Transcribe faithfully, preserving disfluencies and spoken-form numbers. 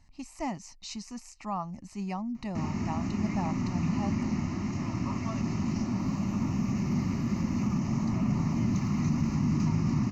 He says she's as strong as a young doe bounding about on heather.